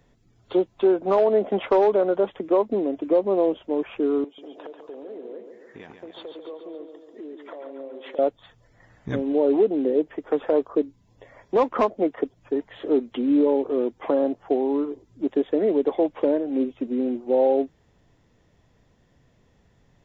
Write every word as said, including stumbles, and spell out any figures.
There's no one in control then, that's the government. The government owns most shares. Yeah. And so the government is calling all the shots. Yep. And why wouldn't they? Because how could... No company could fix or deal or plan forward with this anyway. The whole planet needs to be involved